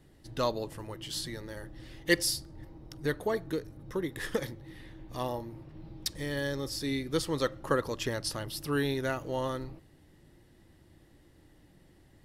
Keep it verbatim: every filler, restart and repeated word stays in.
It's doubled from what you see in there. It's they're quite good, pretty good. Um, and let's see, this one's a critical chance times three. That one.